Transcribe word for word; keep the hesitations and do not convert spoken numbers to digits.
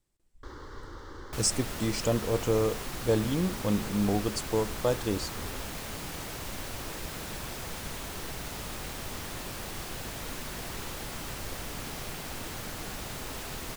Es gibt die Standorte Berlin und Moritzburg bei Dresden.